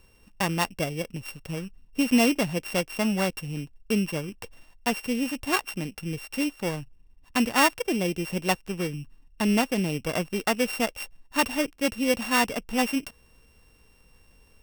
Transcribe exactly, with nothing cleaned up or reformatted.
On that day at Mistletoe, his neighbour had said somewhere to him, in joke, as to his attachment to Miss Trefoil, and after the ladies had left the room, another neighbour of the other sex had hoped that he had had a pleasant